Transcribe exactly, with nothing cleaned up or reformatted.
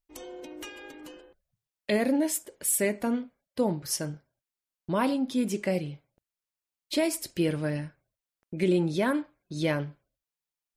Эрнест Сеттон Томпсон. Маленькие дикари. Часть первая. Глиньян Ян.